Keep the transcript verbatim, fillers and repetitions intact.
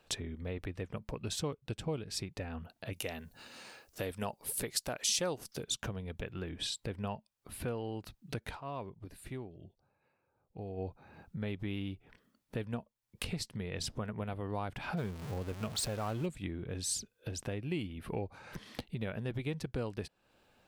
to. Maybe they've not put the so- the toilet seat down again. They've not fixed that shelf that's coming a bit loose. They've not filled the car up with fuel. Or maybe they've not kissed me as when when I've arrived home, or they've not said I love you as as they leave, or you know, and they begin to build this